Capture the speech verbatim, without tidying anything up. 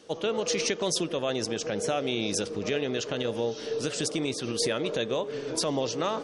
Potem oczywiście konsultowanie z mieszkańcami, ze spółdzielnią mieszkaniową, ze wszystkimi instytucjami tego, co można